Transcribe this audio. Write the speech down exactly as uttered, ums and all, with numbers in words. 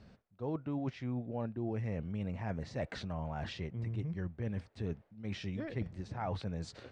go do what you want to do with him, meaning having sex and all that shit, mm-hmm. to get your benefit, to make sure you yeah. keep this house and it's